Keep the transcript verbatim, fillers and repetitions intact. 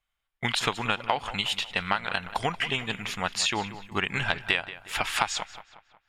Uns verwundert auch nicht der Mangel an grundlegenden Informationen über den Inhalt der Verfassung.